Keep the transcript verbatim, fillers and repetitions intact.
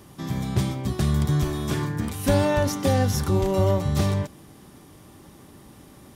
First day of school.